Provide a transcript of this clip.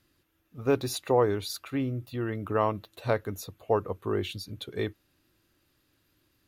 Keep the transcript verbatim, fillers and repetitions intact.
The destroyer screened during ground attack and support operations into April.